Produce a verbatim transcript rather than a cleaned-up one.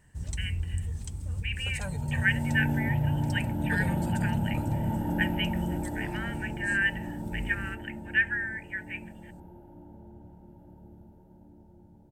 Maybe try to do that for yourself, like journal about like I'm thankful for my mom, my dad, my job, like whatever you're thankful for.